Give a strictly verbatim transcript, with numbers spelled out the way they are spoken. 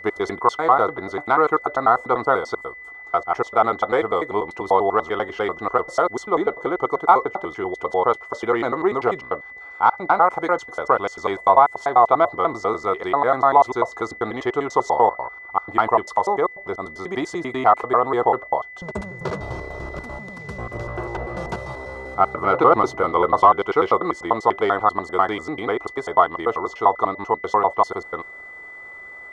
This inscribed in the narrative and offensive. As Ashton and native moves to all regulation process, we slowly political altitudes used for first procedure in the region. And our cabinet express is a five after members of the alien losses community to support. I'm Chris Koskil, this is the B C C Cabinet report. At the Thomas Pendle in the side edition, the on-site enhancements guides in eight specified measures shall come to the offices.